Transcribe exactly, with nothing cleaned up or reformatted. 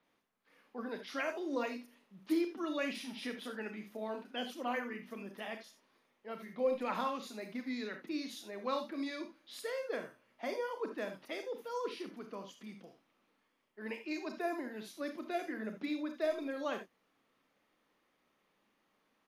We're going to travel light. Deep relationships are going to be formed. That's what I read from the text. You know, if you're going to a house and they give you their peace and they welcome you, stay there. Hang out with them. Table fellowship with those people. You're going to eat with them. You're going to sleep with them. You're going to be with them in their life.